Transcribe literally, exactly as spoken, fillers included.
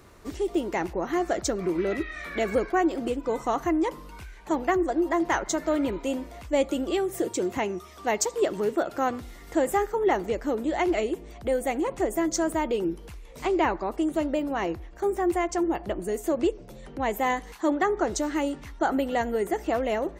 Khi tình cảm của hai vợ chồng đủ lớn để vượt qua những biến cố khó khăn nhất, Hồng Đăng vẫn đang tạo cho tôi niềm tin về tình yêu, sự trưởng thành và trách nhiệm với vợ con. Thời gian không làm việc hầu như anh ấy đều dành hết thời gian cho gia đình. Anh Đào có kinh doanh bên ngoài, không tham gia trong hoạt động giới showbiz. Ngoài ra, Hồng Đăng còn cho hay vợ mình là người rất khéo léo,